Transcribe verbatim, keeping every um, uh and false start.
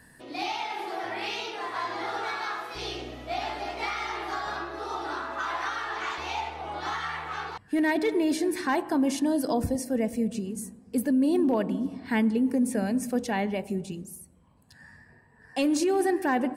United Nations High Commissioner's Office for Refugees is the main body handling concerns for child refugees. N G Os and private